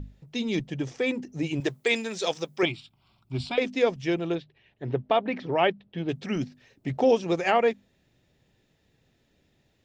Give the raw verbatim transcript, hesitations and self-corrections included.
continue to defend the independence of the press, the safety of journalists, and the public's right to the truth, because without a